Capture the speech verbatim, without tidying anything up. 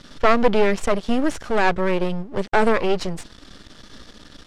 Bombardier said he was collaborating with other agents